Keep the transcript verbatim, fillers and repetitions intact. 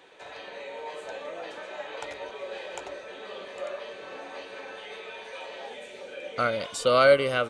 Alright, so I already have